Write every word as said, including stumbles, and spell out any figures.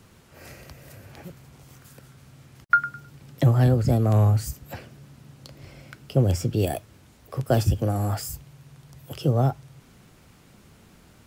おはようございます。今日も エスビーアイ 公開していきます。今日は